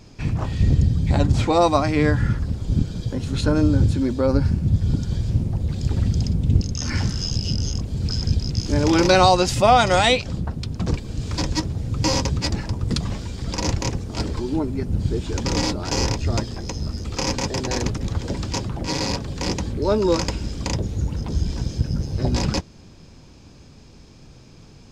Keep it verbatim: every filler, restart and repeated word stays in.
Had the twelve out here. Thanks for sending that to me, brother. And it would have been all this fun, right? Right, we want to get the fish at both sides. Let's try to. And then one look. And then